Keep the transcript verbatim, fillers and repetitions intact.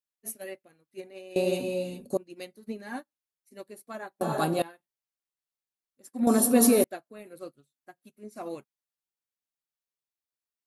Esta arepa no tiene condimentos ni nada, sino que es para acompañar. Es como una especie de taco de nosotros, taquito en sabor.